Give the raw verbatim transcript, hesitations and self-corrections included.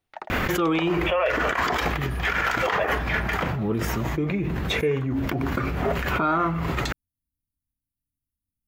Sorry. 어딨어? 여기 제육볶음. 아.